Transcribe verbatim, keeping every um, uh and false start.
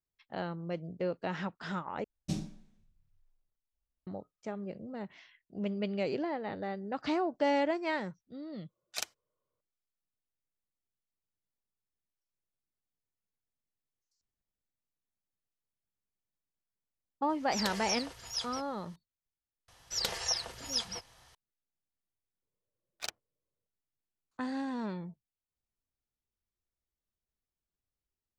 Ờ, mình được à, học hỏi một trong những mà mình mình nghĩ là là là nó khá ok đó nha. Ừ. Ôi vậy hả bạn? Ờ. À.